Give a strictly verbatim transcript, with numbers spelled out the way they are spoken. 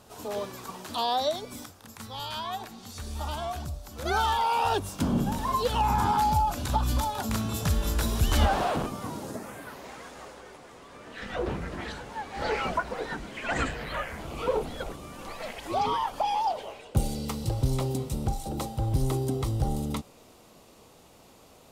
Und eins, zwei, drei, los! Ja!